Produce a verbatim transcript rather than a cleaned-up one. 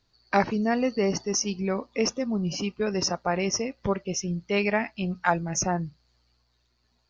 A finales de este siglo este municipio desaparece porque se integra en Almazán.